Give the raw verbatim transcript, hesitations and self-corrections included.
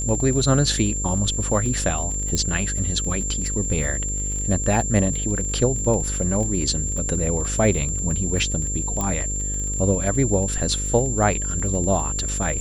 Mowgli was on his feet almost before he fell. His knife and his white teeth were bared, and at that minute he would have killed both for no reason but that they were fighting when he wished them to be quiet, although every wolf has full right under the law to fight.